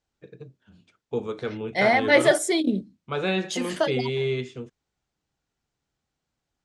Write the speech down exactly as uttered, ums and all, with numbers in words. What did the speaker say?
O povo quer muita É, mas raiva. assim, Mas aí a gente te come um falar. peixe,